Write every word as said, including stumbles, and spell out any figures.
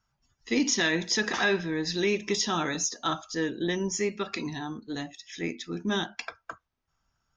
Vito took over as lead guitarist after Lindsey Buckingham left Fleetwood Mac.